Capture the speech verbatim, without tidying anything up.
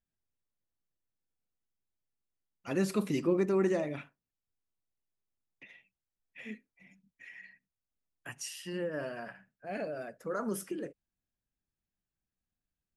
अरे उसको फेंकोगे तो उड़ जाएगा। अच्छा। आ, थोड़ा मुश्किल है।